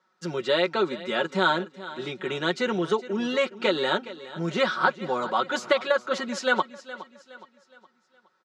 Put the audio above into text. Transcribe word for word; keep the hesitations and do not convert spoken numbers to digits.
म्हज्या एका विद्यार्थ्यान लिंक्डइनाचेर म्हजो उल्लेख केल्ल्यान म्हजे हात मळबाकच तेंकल्यात कशें दिसलें म्हाका.